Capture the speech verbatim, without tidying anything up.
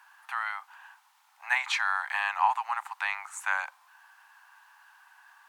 through nature and all the wonderful things that